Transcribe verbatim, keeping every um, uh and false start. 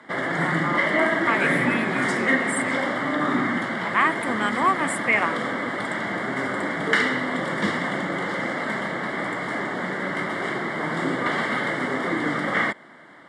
ai figli di Dio. Ha dato una nuova speranza.